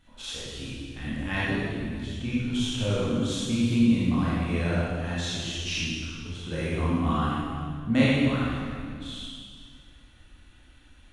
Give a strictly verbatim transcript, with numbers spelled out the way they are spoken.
said he, and added in his deepest tone, speaking in my ear as his cheek was laid on mine, "Make my